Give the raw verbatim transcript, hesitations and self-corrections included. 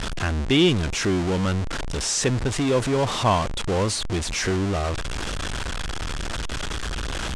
and being a true woman, the sympathy of your heart was with true love.